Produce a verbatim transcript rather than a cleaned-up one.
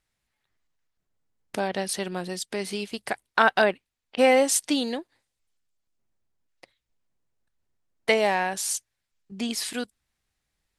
Para ser más específica, a, a ver, ¿qué destino te has disfrutado?